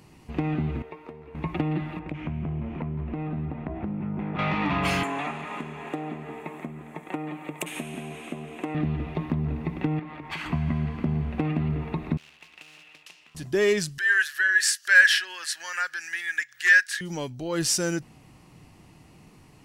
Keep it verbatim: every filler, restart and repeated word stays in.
Today's beer is very special. It's one I've been meaning to get to. My boy sent it